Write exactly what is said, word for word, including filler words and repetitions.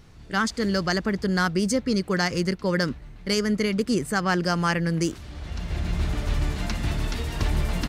రాష్ట్రంలో బలపడుతున్న బీజేపీని కూడా ఎదుర్కోవడం రేవంత్ రెడ్డికి సవాల్గా మారనుంది.